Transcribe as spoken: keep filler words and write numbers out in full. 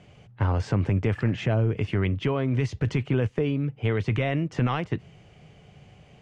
Our Something Different show. If you're enjoying this particular theme, hear it again tonight at